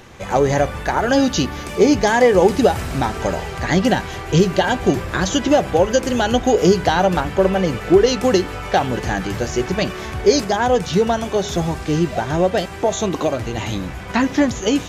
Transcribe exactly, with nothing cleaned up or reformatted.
आउ यार कारण होउची एही गाँ रे रहउतिबा माकड़ काहेकि ना एही गाँ को आसुतिबा बरजात्री मानकु एही गाँर माकड़ माने गोड़े गोड़े कामुड़ी थांती तो सेथिपई एही गाँर झियो मानक सह केही बाहावा पई पसंद करंती नाही। ताल फ्रेंड्स एही